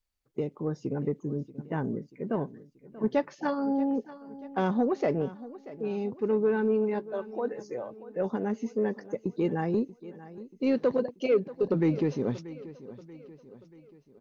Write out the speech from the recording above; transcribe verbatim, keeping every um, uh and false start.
で講師が別にいたんですけど、お客さん、あ保護者に、えー、プログラミングやったらこうですよってお話ししなくちゃいけないっていうところだけちょっと勉強しました。